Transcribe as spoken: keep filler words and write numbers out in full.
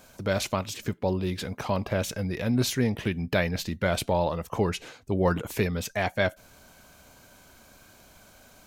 the best fantasy football leagues and contests in the industry, including Dynasty, Best Ball, and of course the world famous F F.